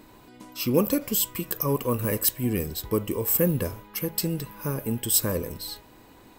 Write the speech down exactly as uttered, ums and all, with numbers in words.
She wanted to speak out on her experience, but the offender threatened her into silence.